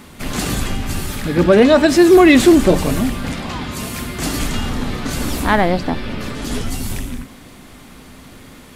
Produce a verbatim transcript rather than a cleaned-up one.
Lo que podrían hacerse es morirse un poco, ¿no? Ahora ya está.